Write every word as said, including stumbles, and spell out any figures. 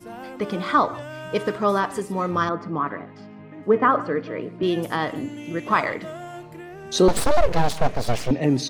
that can help if the prolapse is more mild to moderate, without surgery being uh, required. So the fluid gas deposition and